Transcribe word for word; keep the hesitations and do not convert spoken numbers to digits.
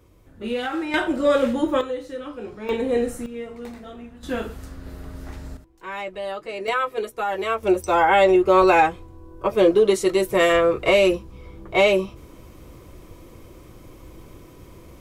But yeah, I mean, I can go in the booth on this shit. I'm finna bring the Hennessy in with me. Don't need the truck. Alright, babe. Okay, now I'm finna start. Now I'm finna start. I ain't even gonna lie. I'm finna do this shit this time. Hey, hey.